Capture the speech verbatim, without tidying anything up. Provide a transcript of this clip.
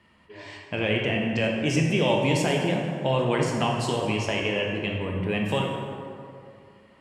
Right, and uh, is it the obvious idea, or what is not so obvious idea that we can go into? And for